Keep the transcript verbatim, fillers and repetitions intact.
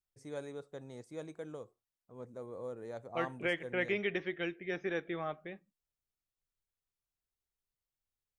AC वाली बस करनी है, एसी वाली कर लो मतलब, और या फिर और आम बस ट्रैक करनी है। ट्रैकिंग की डिफिकल्टी कैसी रहती है वहाँ पे?